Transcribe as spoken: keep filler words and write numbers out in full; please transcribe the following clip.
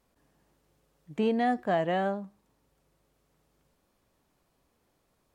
Dinakara